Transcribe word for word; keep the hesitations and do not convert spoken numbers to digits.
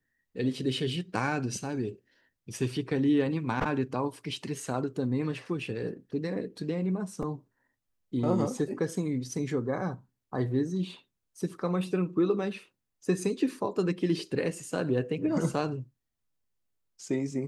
Ele te deixa agitado, sabe? Você fica ali animado e tal, fica estressado também, mas, poxa, é- tudo é, tudo é animação. E Aham, você sim. fica sem, sem jogar, às vezes você fica mais tranquilo, mas você sente falta daquele estresse, sabe? É até engraçado. Sim, sim.